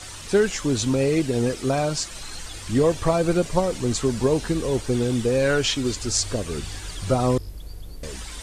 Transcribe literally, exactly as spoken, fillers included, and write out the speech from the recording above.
Search was made, and at last your private apartments were broken open, and there she was discovered, bound